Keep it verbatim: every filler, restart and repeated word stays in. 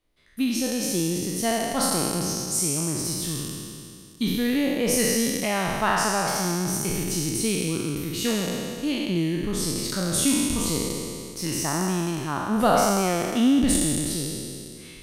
viser de seneste tal fra Statens Serum Institut. Ifølge S S I er Pfizer-vaccinens effektivitet mod infektion helt nede på seks komma syv procent. Til sammenligning har uvaccinerede ingen beskyttelse.